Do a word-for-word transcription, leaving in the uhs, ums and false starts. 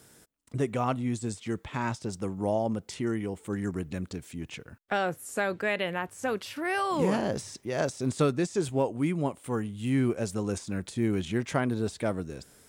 that God uses your past as the raw material for your redemptive future. Oh, so good. And that's so true. Yes, yes. And so this is what we want for you as the listener too, as you're trying to discover this.